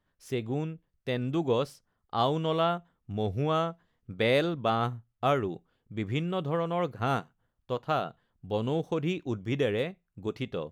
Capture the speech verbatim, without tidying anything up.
চেগুন, তেন্দুগছ, আওনলা, মহুৱা, বেল, বাঁহ আৰু বিভিন্ন ধৰণৰ ঘাঁহ তথা বনৌষধি উদ্ভিদেৰে গঠিত